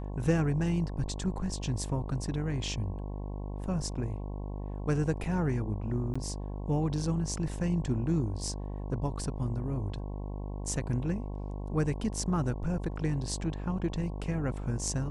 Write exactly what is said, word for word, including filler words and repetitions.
there remained but two questions for consideration. Firstly, whether the carrier would lose, or dishonestly feign to lose, the box upon the road. Secondly, whether Kit's mother perfectly understood how to take care of herself